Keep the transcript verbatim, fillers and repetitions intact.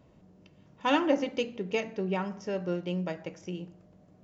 how long does it take to get to Yangtze Building by taxi